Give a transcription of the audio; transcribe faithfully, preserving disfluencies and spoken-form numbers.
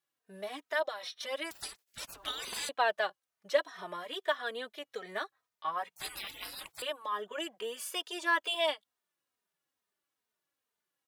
मैं तब आश्चर्य नहीं पाता जब हमारी कहानियों की तुलना आर के मालगुडी डेज़ से की जाती है।